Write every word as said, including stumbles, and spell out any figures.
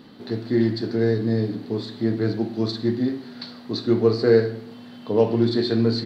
केतकी चितड़े ने पोस्ट की Facebook post की थी, उसके ऊपर से कड़वा पुलिस स्टेशन में